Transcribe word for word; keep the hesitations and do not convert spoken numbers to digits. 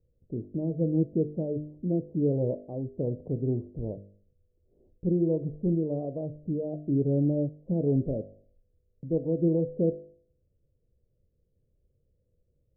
te snažan utjecaj na cijelo australsko društvo. Prilog Sunila Avastija i Rene Sarumpet. Dogodilo se